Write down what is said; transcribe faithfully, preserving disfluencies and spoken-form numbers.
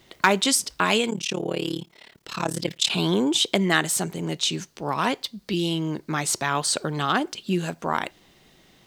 I just, I enjoy positive change, and that is something that you've brought, being my spouse or not. You have brought